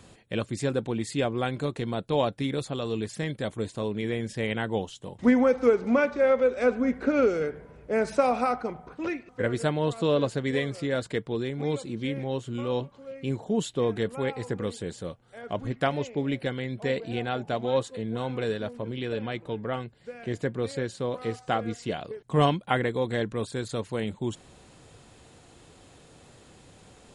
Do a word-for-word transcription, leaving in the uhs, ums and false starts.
El oficial de policía blanco que mató a tiros al adolescente afroestadounidense en agosto. We went through as much of it as we could. Revisamos todas las evidencias que pudimos y vimos lo injusto que fue este proceso. Objetamos públicamente y en alta voz en nombre de la familia de Michael Brown que este proceso está viciado. Crump agregó que el proceso fue injusto.